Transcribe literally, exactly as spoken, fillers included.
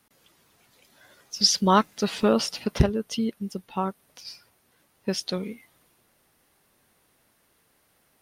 This marked the first fatality in the park's history.